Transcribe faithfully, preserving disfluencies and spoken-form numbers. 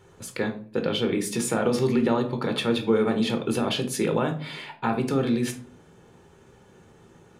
Teda, že vy ste sa rozhodli ďalej pokračovať v bojovaní za vaše ciele a vytvorili